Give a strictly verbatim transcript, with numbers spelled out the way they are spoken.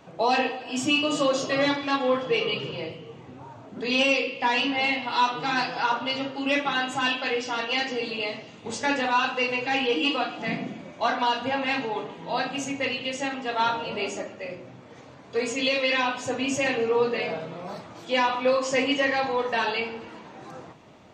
और इसी को सोचते हुए अपना वोट देने की है। तो ये टाइम है आपका, आपने जो पूरे पांच साल परेशानियां झेली है उसका जवाब देने का यही वक्त है और माध्यम है वोट, और किसी तरीके से हम जवाब नहीं दे सकते। तो इसीलिए मेरा आप सभी से अनुरोध है कि आप लोग सही जगह वोट डालें।